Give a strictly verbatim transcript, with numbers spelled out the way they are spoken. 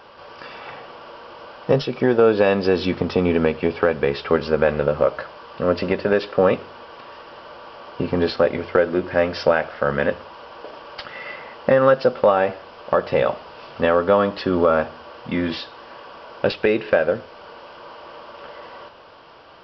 And secure those ends as you continue to make your thread base towards the bend of the hook. And once you get to this point, you can just let your thread loop hang slack for a minute. And let's apply our tail. Now we're going to uh, use a spade feather